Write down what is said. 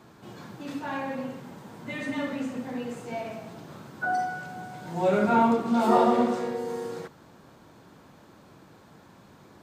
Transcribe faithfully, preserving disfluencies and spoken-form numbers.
He fired me. There's no reason for me to stay. What about love?